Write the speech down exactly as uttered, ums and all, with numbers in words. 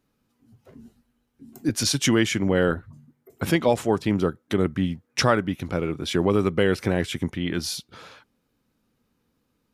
it's a situation where I think all four teams are going to be try to be competitive this year. Whether the Bears can actually compete is